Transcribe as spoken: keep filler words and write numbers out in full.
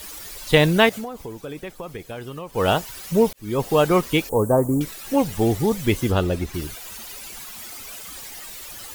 চেন্নাইত মই সৰুকালিতে খোৱা বেকাৰজনৰ পৰা মোৰ প্ৰিয় সোৱাদৰ কেক অৰ্ডাৰ দি মোৰ বহুত বেছি ভাল লাগিছিল।